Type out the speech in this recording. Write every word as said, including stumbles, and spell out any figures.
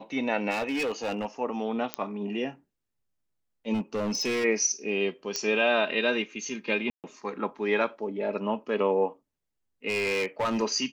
tiene a nadie, o sea, no formó una familia. Entonces, eh, pues era, era difícil que alguien lo, fue- lo pudiera apoyar, ¿no? Pero eh, cuando sí